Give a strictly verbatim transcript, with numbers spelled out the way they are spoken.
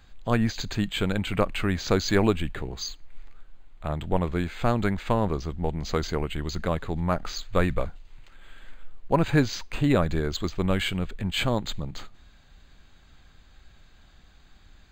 I used to teach an introductory sociology course, and one of the founding fathers of modern sociology was a guy called Max Weber. One of his key ideas was the notion of enchantment.